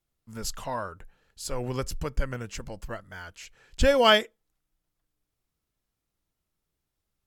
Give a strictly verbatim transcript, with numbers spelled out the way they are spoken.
this card. So let's put them in a triple threat match. Jay White.